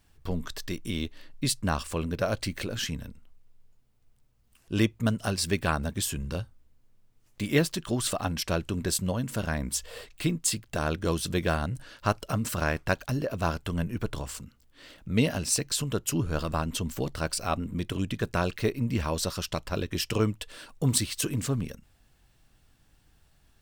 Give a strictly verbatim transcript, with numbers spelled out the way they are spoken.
punkt de ist nachfolgender Artikel erschienen. Lebt man als Veganer gesünder? Die erste Großveranstaltung des neuen Vereins Kinzigtal Goes Vegan hat am Freitag alle Erwartungen übertroffen. Mehr als sechshundert Zuhörer waren zum Vortragsabend mit Rüdiger Dahlke in die Hausacher Stadthalle geströmt, um sich zu informieren.